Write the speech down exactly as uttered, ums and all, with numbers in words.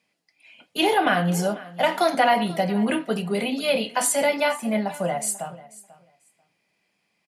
Il romanzo racconta la vita di un gruppo di guerriglieri asserragliati nella foresta.